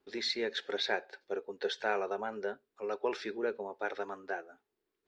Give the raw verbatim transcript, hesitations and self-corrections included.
Judici expressat per contestar a la demanda en la qual figura com a part demandada.